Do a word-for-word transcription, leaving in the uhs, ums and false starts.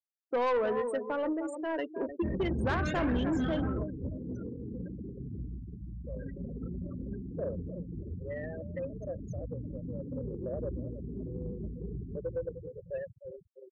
Tô, às vezes você fala, mas cara, o que exatamente é isso? É até engraçado essa trajetória, né? Todo mundo conhece